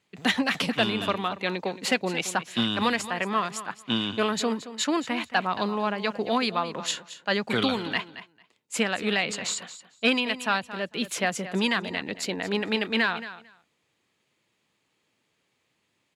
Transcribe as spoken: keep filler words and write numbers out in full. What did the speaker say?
näkee tämän mm. informaation niin kuin sekunnissa mm. ja monesta eri maasta, mm. jolloin sun, sun tehtävä on luoda joku oivallus tai joku Kyllä. tunne siellä yleisössä. Ei niin, että sä ajattelet itseäsi, että minä menen nyt sinne, minä... minä, minä